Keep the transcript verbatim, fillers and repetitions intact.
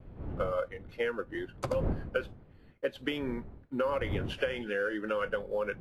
uh, in camera views. Well, it's, it's being naughty and staying there, even though I don't want it